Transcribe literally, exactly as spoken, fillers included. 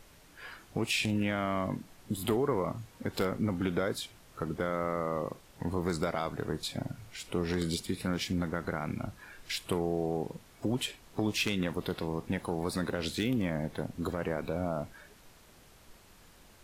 Очень э, здорово это наблюдать, когда вы выздоравливаете, что жизнь действительно очень многогранна, что путь получения вот этого вот некого вознаграждения, это говоря, да,